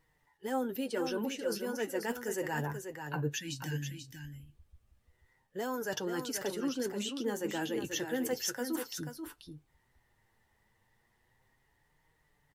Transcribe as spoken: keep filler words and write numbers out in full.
Leon wiedział, że musi rozwiązać zagadkę zegara, aby przejść dalej. Leon zaczął naciskać różne guziki na zegarze i przekręcać wskazówki.